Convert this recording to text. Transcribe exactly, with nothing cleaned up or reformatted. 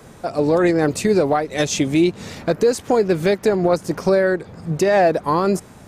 alerting them to the white S U V. At this point, the victim was declared dead on